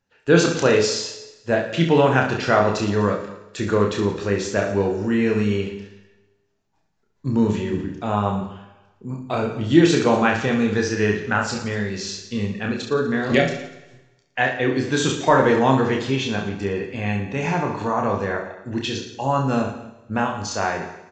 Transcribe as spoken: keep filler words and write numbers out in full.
There's a place that people don't have to travel to Europe to go to, a place that will really move you. Um, uh, years ago, my family visited Mount Saint Mary's in Emmitsburg, Maryland. Yep. At, it was, this was part of a longer vacation that we did, and they have a grotto there, which is on the mountainside.